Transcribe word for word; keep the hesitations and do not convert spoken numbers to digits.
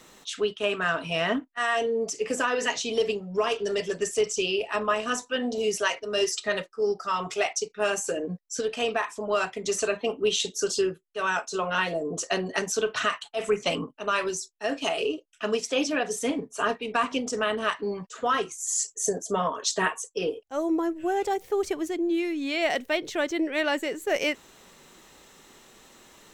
we came out here, and because I was actually living right in the middle of the city, and my husband, who's like the most kind of cool, calm, collected person, sort of came back from work and just said, I think we should sort of go out to Long Island and, and sort of pack everything. And I was, okay. And we've stayed here ever since. I've been back into Manhattan twice since March. That's it. Oh my word, I thought it was a New Year adventure. I didn't realise it's... it.